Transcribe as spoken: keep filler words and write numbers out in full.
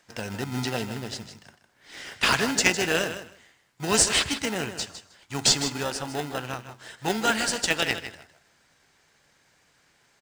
그런데 문제가 있는 것입니다. 다른 죄들은 무엇을 하기 때문에 그렇죠. 욕심을 부려서 뭔가를 하고 뭔가를 해서 죄가 됩니다.